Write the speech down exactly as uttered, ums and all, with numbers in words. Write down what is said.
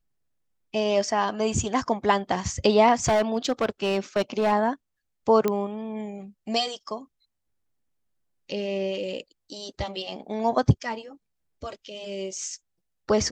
eh, o sea, medicinas con plantas. Ella sabe mucho porque fue criada por un médico eh, y también un boticario, porque es, pues